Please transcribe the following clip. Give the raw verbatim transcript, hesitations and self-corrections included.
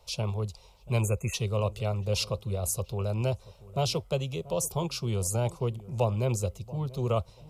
sem, hogy nemzetiség alapján beskatujázható lenne, mások pedig épp azt hangsúlyozzák, hogy van nemzeti kultúra,